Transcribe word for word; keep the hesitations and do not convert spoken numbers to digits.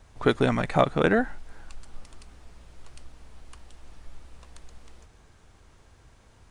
quickly on my calculator.